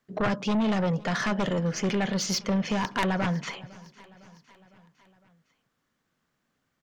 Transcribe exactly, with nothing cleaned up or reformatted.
Aqua tiene la ventaja de reducir la resistencia al avance.